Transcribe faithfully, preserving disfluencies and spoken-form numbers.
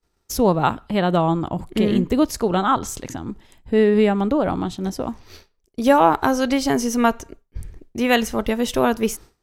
sova hela dagen och mm. inte gå till skolan alls liksom. Hur, hur gör man då, då om man känner så? Ja, alltså det känns ju som att det är väldigt svårt. Jag förstår att vissa